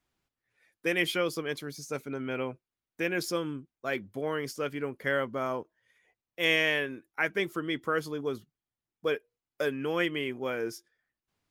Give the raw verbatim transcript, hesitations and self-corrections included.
Then they show some interesting stuff in the middle. Then there's some like boring stuff you don't care about. And I think for me personally was what annoyed me was